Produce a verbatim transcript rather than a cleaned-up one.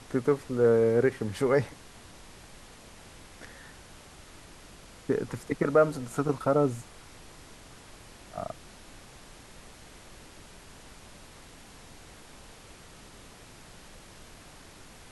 انت طفل رخم شوية. تفتكر بقى مسدسات الخرز؟ آه.